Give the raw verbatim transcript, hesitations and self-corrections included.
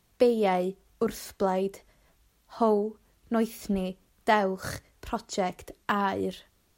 beiau, wrthblaid, how, noethni, dewch, project, aur.